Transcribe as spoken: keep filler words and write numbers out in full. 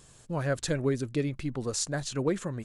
Well, I have ten ways of getting people to snatch it away from me.